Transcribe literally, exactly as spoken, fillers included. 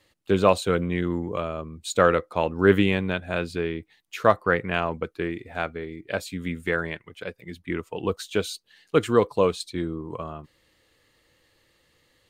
there's also a new um, startup called Rivian that has a truck right now, but they have a S U V variant, which I think is beautiful. It looks just looks real close to um,